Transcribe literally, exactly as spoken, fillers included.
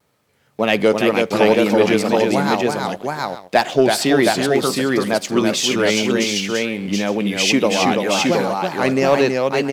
When I go through and I pull the images and all the images, I'm like, wow, that whole series, that whole series, and that's really strange. You know, when you shoot a lot, you shoot a lot. I nailed it.